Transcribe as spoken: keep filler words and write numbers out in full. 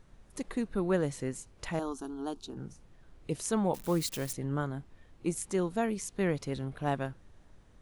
Mister Cooper Willis's Tales and Legends, if somewhat boisterous in manner, is still very spirited and clever.